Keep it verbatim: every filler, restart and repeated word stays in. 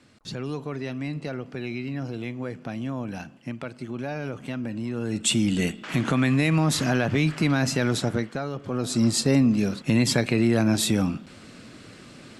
Saludo cordialmente a los peregrinos de lengua española, en particular a los que han venido de Chile. Encomendemos a las víctimas y a los afectados por los incendios en esa querida nación.